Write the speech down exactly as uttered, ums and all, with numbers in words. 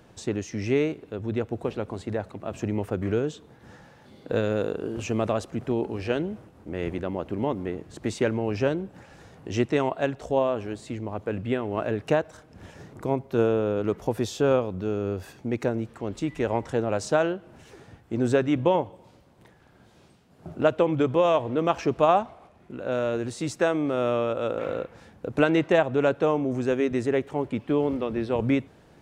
C'est le sujet, vous dire pourquoi je la considère comme absolument fabuleuse. Euh, je m'adresse plutôt aux jeunes, mais évidemment à tout le monde, mais spécialement aux jeunes. J'étais en L trois, je, si je me rappelle bien, ou en L quatre, quand euh, le professeur de mécanique quantique est rentré dans la salle. Il nous a dit, bon, l'atome de Bohr ne marche pas, euh, le système euh, planétaire de l'atome où vous avez des électrons qui tournent dans des orbites